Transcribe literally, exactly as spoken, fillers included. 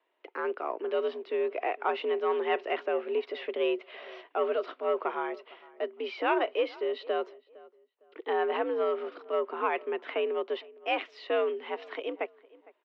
aankomen. Dat is natuurlijk, als je het dan hebt echt over liefdesverdriet, over dat gebroken hart. Het bizarre is dus dat, uh, we hebben het over het gebroken hart, met hetgene wat dus echt zo'n heftige impact